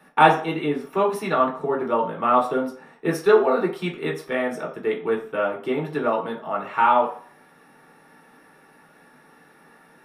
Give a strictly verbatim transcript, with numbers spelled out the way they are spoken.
As it is focusing on core development milestones, it still wanted to keep its fans up to date with uh, games development on how